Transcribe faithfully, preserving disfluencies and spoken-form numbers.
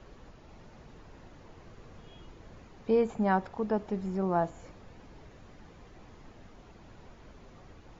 песня откуда ты взялась